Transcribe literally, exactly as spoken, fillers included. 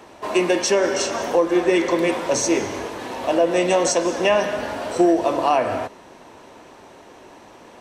in the church or do they commit a sin? Alam niyo ang sagot niya, who am I?